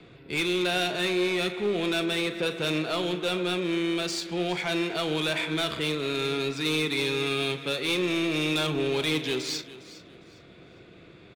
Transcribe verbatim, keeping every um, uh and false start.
إلا أن يكون ميتة أو دما مسفوحا أو لحم خنزير فإنه رجس